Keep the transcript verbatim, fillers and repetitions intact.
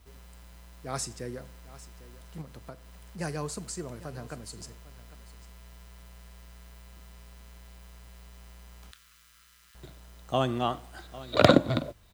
也是這樣。經文讀畢，又有蘇牧師為我哋分享今日信息。各位午安。